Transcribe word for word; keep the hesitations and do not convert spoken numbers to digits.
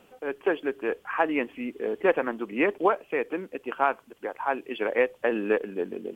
تسجلت حاليا في ثلاثة مندوبيات، وسيتم اتخاذ بطبيعة الحال الإجراءات